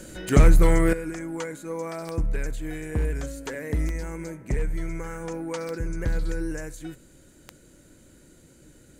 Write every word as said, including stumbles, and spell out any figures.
Drugs don't really work, so I hope that you're here to stay. I'ma give you my whole world and never let you